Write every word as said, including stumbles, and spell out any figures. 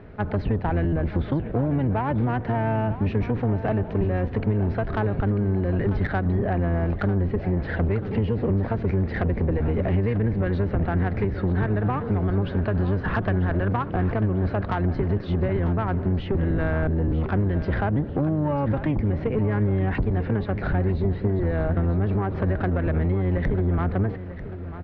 التصويت على الفصول، ومن بعد معناتها باش نشوفوا مساله استكمال المصادقه على القانون الانتخابي، على القانون الاساسي للانتخابات في جزء مخصص للانتخابات البلديه. هذا بالنسبه للجلسه نتاع نهار الثلاث ونهار الاربعاء، نورمالمون باش تمتد الجلسه حتى نهار الاربعاء، نكملوا المصادقه على الامتيازات الجبائيه ومن بعد نمشيو للقانون الانتخابي. وبقيه المسائل يعني حكينا في النشاط الخارجي، في مجموعه الصداقه البرلمانيه الى اخره، معناتها مسائل